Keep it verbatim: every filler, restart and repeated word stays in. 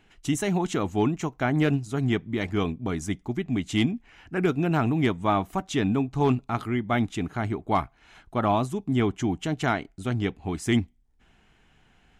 Chính sách hỗ trợ vốn cho cá nhân, doanh nghiệp bị ảnh hưởng bởi dịch covid mười chín đã được Ngân hàng Nông nghiệp và Phát triển Nông thôn Agribank triển khai hiệu quả, qua đó giúp nhiều chủ trang trại, doanh nghiệp hồi sinh.